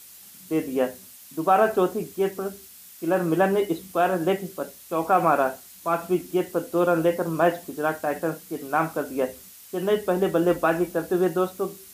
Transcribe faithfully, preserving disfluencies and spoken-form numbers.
दे दिया। दोबारा चौथी गेंद पर किलर मिलर ने स्क्वायर लेग पर चौका मारा। पांचवी गेंद पर दो रन लेकर मैच गुजरात टाइटंस के नाम कर दिया। चेन्नई पहले बल्लेबाजी करते हुए दोस्तों